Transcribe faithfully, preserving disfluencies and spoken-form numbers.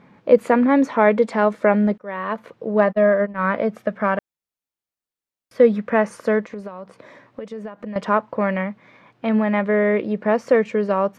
It's sometimes hard to tell from the graph whether or not it's the product. So you press search results, which is up in the top corner, and whenever you press search results,